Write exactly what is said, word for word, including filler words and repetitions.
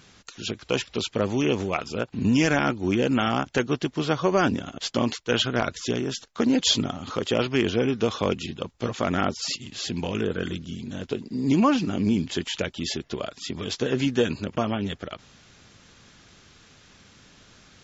że ktoś, kto sprawuje władzę, nie reaguje na tego typu zachowania. Stąd też reakcja jest konieczna. Chociażby jeżeli dochodzi do profanacji, symboli religijne, to nie można milczeć w takiej sytuacji, bo jest to ewidentne łamanie prawa.